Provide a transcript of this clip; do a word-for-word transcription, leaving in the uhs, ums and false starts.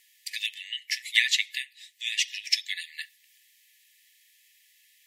katkıda bulunun. Çünkü gerçekten bu yaş grubu çok önemli.